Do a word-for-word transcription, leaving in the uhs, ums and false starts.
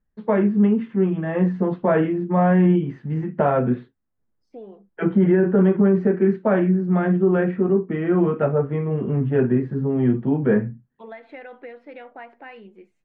os países mainstream, né? São os países mais visitados. Sim. Eu queria também conhecer aqueles países mais do leste europeu. Eu estava vendo um, um dia desses um youtuber. O leste europeu seriam quais países?